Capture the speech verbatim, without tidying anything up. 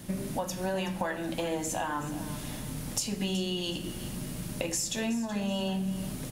What's really important is um, to be extremely